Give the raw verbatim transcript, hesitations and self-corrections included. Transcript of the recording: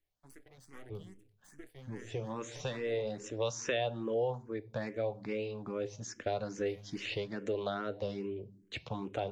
Se você, se você é novo e pega alguém igual esses caras aí que chega do nada e, tipo, não tá